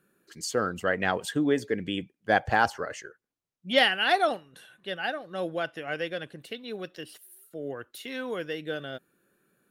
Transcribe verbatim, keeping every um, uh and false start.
concerns right now is who is going to be that pass rusher. Yeah, and I don't, again, I don't know what, the, are they going to continue with this four two? Are they going to